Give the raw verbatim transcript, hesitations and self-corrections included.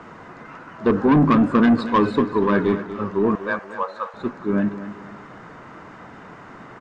The Bonn Conference also provided a roadmap for subsequent